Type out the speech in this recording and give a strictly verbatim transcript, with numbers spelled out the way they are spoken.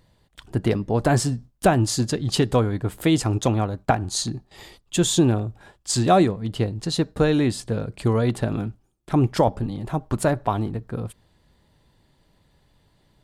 的点播，但是但是这一切都有一个非常重要的但是，就是呢，只要有一天这些 playlist 的 curator 们他们 drop 你，他不再把你的歌